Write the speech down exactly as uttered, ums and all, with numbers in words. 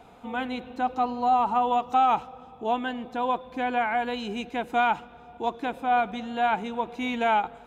من اتقى الله وقاه ومن توكل عليه كفاه وكفى بالله وكيلا.